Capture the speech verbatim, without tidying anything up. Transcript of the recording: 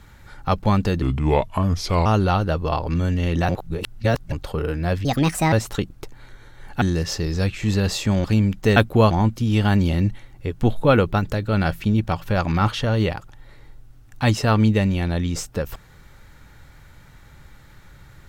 à pointer de doigt un Salah d'avoir mené la guerre contre le navire Mercer Street. Ces accusations riment-elles à quoi anti-iranienne et pourquoi le Pentagone a fini par faire marche arrière? Aïssar Midani, analyste.